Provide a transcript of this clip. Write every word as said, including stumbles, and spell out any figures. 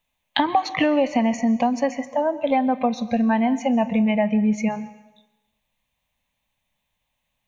Ambos clubes en ese entonces estaban peleando por su permanencia en la primera división.